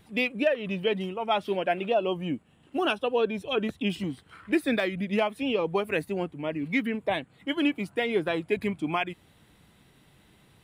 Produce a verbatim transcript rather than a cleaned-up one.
the girl you this virgin, you love her so much, and the girl love you. Mona, stop all these all these issues. This thing that you did, you have seen your boyfriend still want to marry you. Give him time. Even if it's ten years that you take him to marry.